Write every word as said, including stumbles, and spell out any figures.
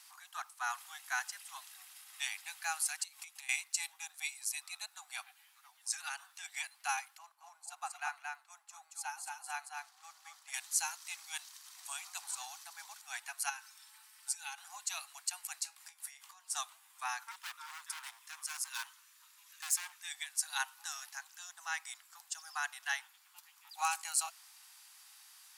kỹ thuật vào nuôi cá chép ruộng để nâng cao giá trị kinh tế trên đơn vị diện tích đất nông nghiệp. Dự án thực hiện tại thôn Cun, xã Bằng Lang, Lang, thôn Trung, xã Giang Giang, thôn Minh Tiến, xã Tiên Nguyên với tổng số năm mươi mốt người tham gia. Dự án hỗ trợ một trăm phần trăm kinh phí con giống và kết hợp hộ gia đình tham gia dự án. Thời gian thực hiện dự án từ tháng tư năm hai nghìn không trăm hai mươi ba đến nay. Qua theo dõi